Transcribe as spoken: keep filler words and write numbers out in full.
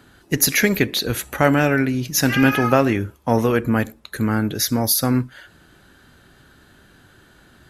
It's a trinket of primarily sentimental value, although it might command a small sum.